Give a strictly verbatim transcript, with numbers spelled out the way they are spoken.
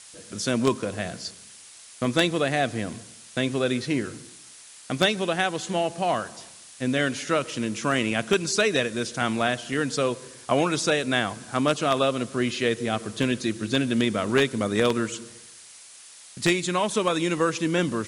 that Sam Wilcutt has. So I'm thankful to have him. Thankful that he's here. I'm thankful to have a small part in their instruction and training. I couldn't say that at this time last year, and so I wanted to say it now. How much I love and appreciate the opportunity presented to me by Rick and by the elders to teach, and also by the university members